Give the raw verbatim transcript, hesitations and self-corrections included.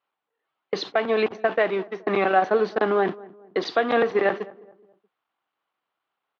espainol izateari utzi zeniola azaldu zenuen, espainolez idatzi zenuen.